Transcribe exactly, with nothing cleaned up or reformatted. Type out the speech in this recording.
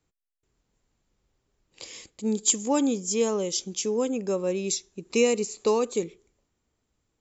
ты ничего не делаешь ничего не говоришь и ты аристотель